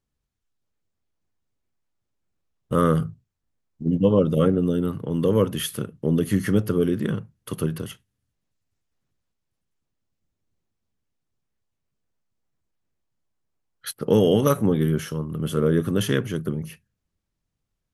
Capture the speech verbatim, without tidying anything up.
Ha, bunda vardı, aynen aynen. Onda vardı işte. Ondaki hükümet de böyleydi ya. Totaliter. İşte o, o aklıma geliyor şu anda. Mesela yakında şey yapacak demek ki.